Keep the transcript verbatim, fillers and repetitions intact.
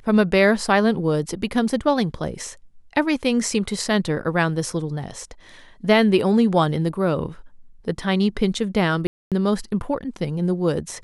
From a bare, silent woods, it becomes a dwelling place. Everything seemed to center around this little nest, then the only one in the grove. The tiny pinch of down became the most important thing in the woods.